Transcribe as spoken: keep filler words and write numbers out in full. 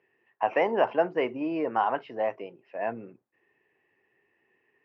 هتلاقي إن الأفلام زي دي ما عملش زيّها تاني، فاهم؟